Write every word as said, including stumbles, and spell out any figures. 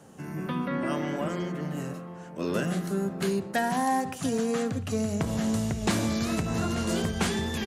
I'm wondering if we'll ever be back here again.